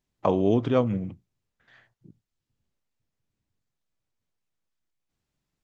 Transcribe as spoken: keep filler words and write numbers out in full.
ao outro e ao mundo.